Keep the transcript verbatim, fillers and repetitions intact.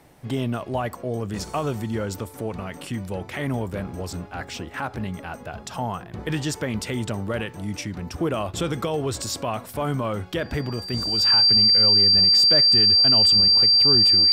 Again, like all of his other videos, the Fortnite Cube Volcano event wasn't actually happening at that time. It had just been teased on Reddit, YouTube, and Twitter, so the goal was to spark FOMO, get people to think it was happening earlier than expected, and ultimately click through to